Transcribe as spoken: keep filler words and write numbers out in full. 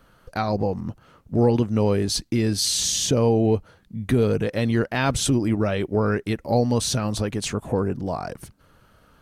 album, World of Noise, is so good, and you're absolutely right where it almost sounds like it's recorded live.